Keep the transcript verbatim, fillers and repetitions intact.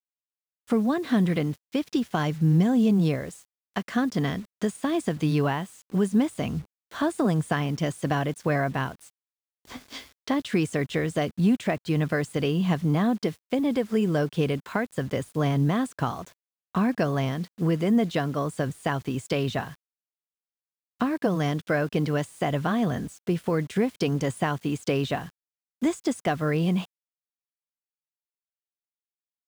For one hundred fifty-five million years, a continent the size of the U S was missing, puzzling scientists about its whereabouts. Dutch researchers at Utrecht University have now definitively located parts of this landmass called Argoland within the jungles of Southeast Asia. Argoland broke into a set of islands before drifting to Southeast Asia. This discovery enhanced